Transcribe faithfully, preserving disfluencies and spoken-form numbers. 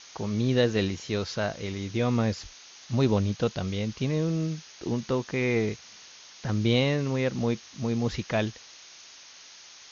comida es deliciosa, el idioma es muy bonito también, tiene un, un toque también muy, her- muy, muy musical.